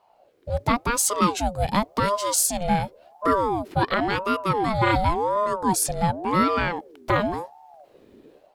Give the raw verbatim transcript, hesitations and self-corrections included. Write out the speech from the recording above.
Nutata si le dzogbe etɔ̃ dzi si le gbemumu ƒe amadede me la le nunogo si le blɔ la tame.